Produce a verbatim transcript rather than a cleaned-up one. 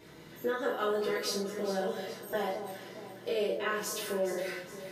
not have all the directions below, but it asked for